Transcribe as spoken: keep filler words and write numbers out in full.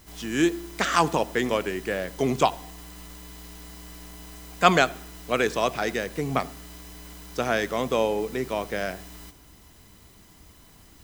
主交託俾我哋嘅工作。今日我哋所睇嘅經文就係講到呢個嘅